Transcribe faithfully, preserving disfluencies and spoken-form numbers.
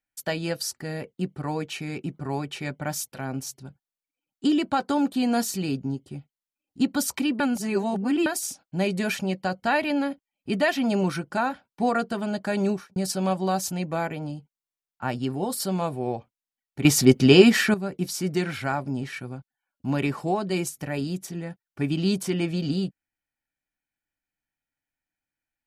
Достоевская и прочее, и прочее пространство. Или потомки и наследники. И поскребен за его былиас найдешь не татарина и даже не мужика, поротого на конюшне самовластной барыней, а его самого, пресветлейшего и вседержавнейшего, морехода и строителя, повелителя великих.